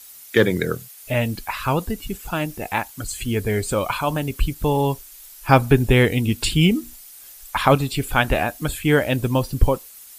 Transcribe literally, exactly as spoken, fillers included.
getting there. And how did you find the atmosphere there? So how many people have been there in your team? How did you find the atmosphere? And the most important